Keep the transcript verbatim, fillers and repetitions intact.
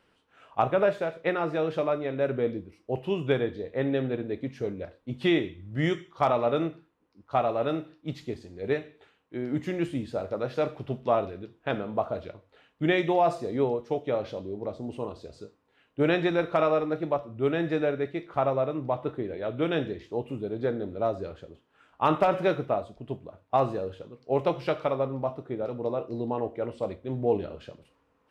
Arkadaşlar en az yağış alan yerler bellidir. otuz derece enlemlerindeki çöller. iki Büyük karaların karaların iç kesimleri. Üçüncüsü ise arkadaşlar kutuplar dedim. Hemen bakacağım. Güneydoğu Asya. Yo, çok yağış alıyor. Burası Muson Asyası. Dönenceler karalarındaki batı, dönencelerdeki karaların batı kıyıları. Ya dönence işte otuz derece enlemler, az yağış alır. Antarktika kıtası, kutuplar, az yağış alır. Orta kuşak karaların batı kıyıları, buralar ılıman okyanusal iklim, bol yağış alır.